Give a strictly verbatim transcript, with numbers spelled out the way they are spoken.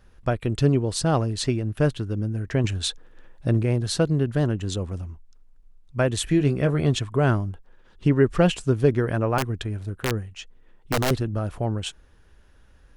By continual sallies he infested them in their trenches, and gained sudden advantages over them. By disputing every inch of ground, he repressed the vigor and alacrity of their courage, united by former